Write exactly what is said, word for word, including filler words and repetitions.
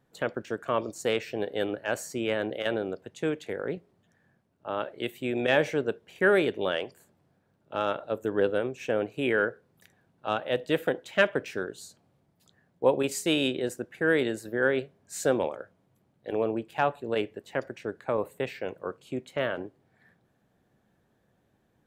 temperature compensation in the S C N and in the pituitary. Uh, if you measure the period length uh, of the rhythm, shown here, uh, at different temperatures, what we see is the period is very similar. And when we calculate the temperature coefficient, or Q ten,